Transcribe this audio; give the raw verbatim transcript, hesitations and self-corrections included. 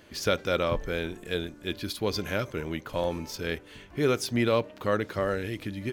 We set that up, and, and it just wasn't happening. We call them and say, hey, let's meet up car to car. Hey, could you get